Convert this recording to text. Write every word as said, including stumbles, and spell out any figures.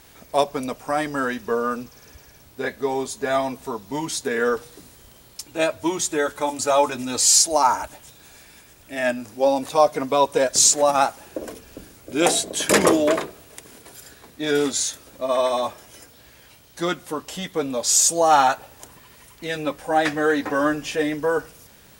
up in the primary burn that goes down for boost air. That boost air comes out in this slot. And while I'm talking about that slot, this tool is uh, good for keeping the slot in the primary burn chamber